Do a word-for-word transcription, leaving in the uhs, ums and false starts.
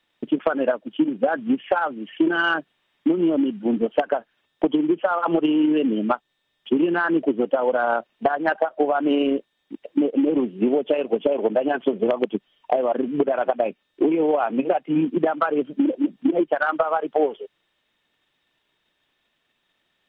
kuchifanira kuchizadzisa zvisina mumwe mibvunzo. Saka kuti ndisava murimi wenhema zviri nani kuzotaura ndanyatsa kuva neruzivo chairwo chairwo ndanyatsoziva kuti aiwa riri kubuda rakadai, uyewo handingati idamba refu, icharamba varipozve.